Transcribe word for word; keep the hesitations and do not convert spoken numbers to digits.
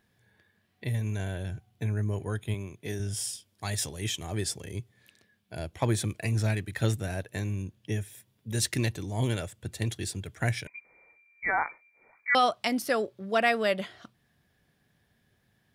in uh, in remote working is isolation, obviously. Uh, probably some anxiety because of that, and if disconnected long enough, potentially some depression. Yeah. Well, and so what I would